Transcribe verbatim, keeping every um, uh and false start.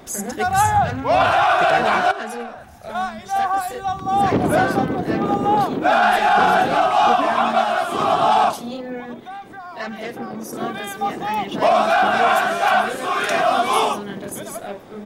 Tipps, Tricks. Ähm, also, ähm, ich sag das ja schon, ähm, ähm, helfen uns, ne, dass wir eine Entscheidung nicht nur treffen, sondern dass es auch